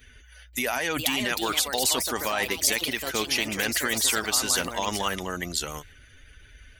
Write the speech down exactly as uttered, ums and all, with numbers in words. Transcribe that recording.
The I O D, the I O D networks, networks also, also provide executive coaching, mentoring services, and online learning zone.